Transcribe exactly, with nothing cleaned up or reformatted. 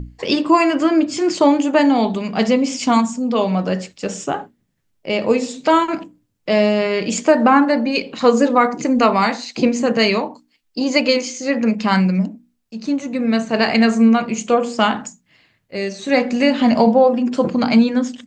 İlk oynadığım için sonuncu ben oldum. Acemi şansım da olmadı açıkçası. E, o yüzden e, işte ben de bir hazır vaktim de var. Kimse de yok. İyice geliştirirdim kendimi. İkinci gün mesela en azından üç dört saat e, sürekli hani o bowling topunu en iyi nasıl